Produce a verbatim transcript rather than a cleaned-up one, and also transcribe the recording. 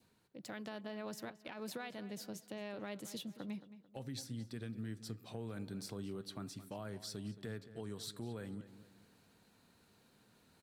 it turned out that I was right, I was right, and this was the right decision for me. Obviously, you didn't move to Poland until you were twenty-five, so you did all your schooling.